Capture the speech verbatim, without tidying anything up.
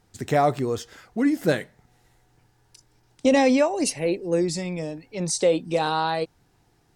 the calculus. What do you think? You know, you always hate losing an in-state guy.